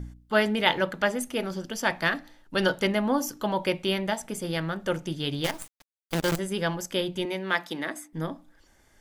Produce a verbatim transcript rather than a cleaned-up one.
Pues mira, lo que pasa es que nosotros acá, bueno, tenemos como que tiendas que se llaman tortillerías. Entonces digamos que ahí tienen máquinas, ¿no?